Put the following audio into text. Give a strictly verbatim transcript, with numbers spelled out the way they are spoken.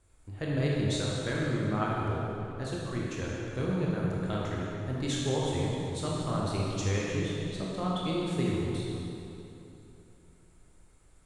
and had made himself very remarkable as a preacher, going about the country and discoursing, sometimes in churches, sometimes in fields.